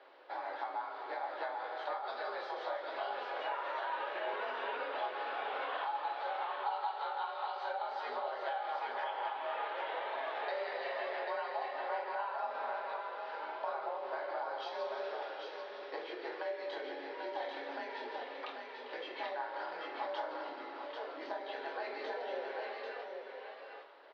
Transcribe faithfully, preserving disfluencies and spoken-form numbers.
Uh, come out, yeah, yeah, start with the little second. If you can make it to you, you think you can make it. If you cannot, if you can't turn, you think you can make it.